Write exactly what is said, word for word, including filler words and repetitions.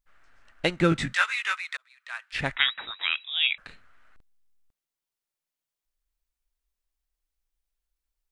and go to w w w dot checkers dot org.